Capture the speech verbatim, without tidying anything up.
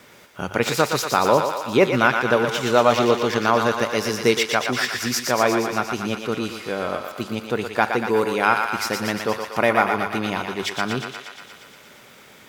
Prečo sa to stalo? Jednak teda určite zavážilo to, že naozaj tie es es déčka už získavajú na tých niektorých, v tých niektorých kategóriách, v tých segmentoch prevahu nad tými há dé déčkami.